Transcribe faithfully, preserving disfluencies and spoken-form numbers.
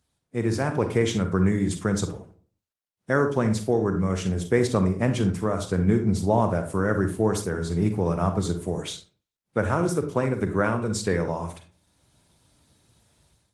It is application of Bernoulli's principle. Aeroplane's forward motion is based on the engine thrust and Newton's law that for every force there is an equal and opposite force. But how does the plane of the ground and stay aloft?